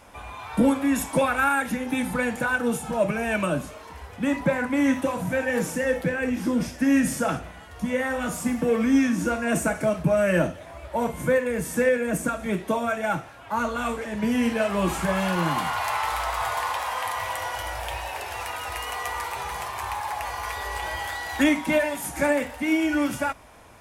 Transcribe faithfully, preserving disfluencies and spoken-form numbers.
com descoragem de enfrentar os problemas. Me permito oferecer pela injustiça que ela simboliza nessa campanha, oferecer essa vitória a Laura Emília Lucena. E que os cretinos da